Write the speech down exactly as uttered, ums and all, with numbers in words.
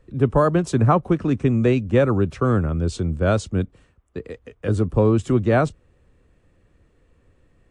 departments, and how quickly can they get a return on this investment as opposed to a gas?